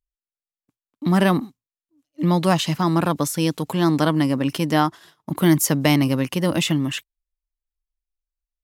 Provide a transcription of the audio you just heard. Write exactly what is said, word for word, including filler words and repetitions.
مرة الموضوع شايفاه مرة بسيط، وكلنا انضربنا قبل كده وكلنا تسبينا قبل كده، وإيش المشكلة؟